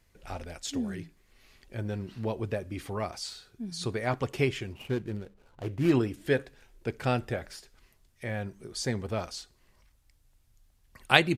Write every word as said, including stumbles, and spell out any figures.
out of that story? Mm-hmm. And then what would that be for us? Mm-hmm. So the application should in the, ideally fit the context, and same with us. I de-